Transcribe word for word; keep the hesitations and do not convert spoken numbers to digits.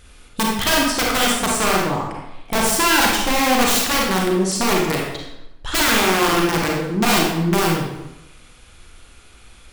He pounced across the sidewalk, and Sarge barely was struggling in the snowdrift, piling on another money, money.